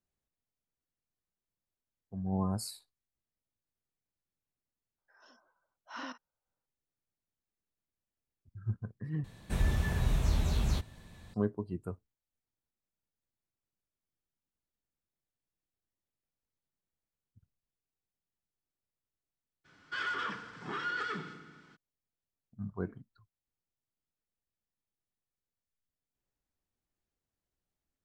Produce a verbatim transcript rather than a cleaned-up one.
¿Cómo vas? Muy poquito. Un huevito.